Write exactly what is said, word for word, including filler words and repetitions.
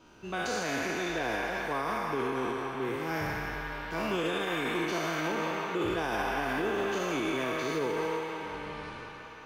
Ban chấp hành Trung ương Đảng các khóa mười một, mười hai tháng mười năm hai nghìn không trăm hai mươi mốt được Đảng, Nhà nước cho nghỉ theo chế độ.